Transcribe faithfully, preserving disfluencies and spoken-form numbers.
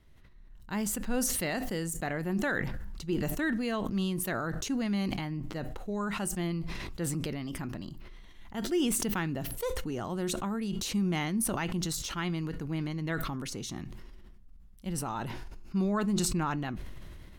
I suppose fifth is better than third. To be the third wheel means there are two women and the poor husband doesn't get any company. At least if I'm the fifth wheel, there's already two men, so I can just chime in with the women in their conversation. It is odd. More than just an odd number.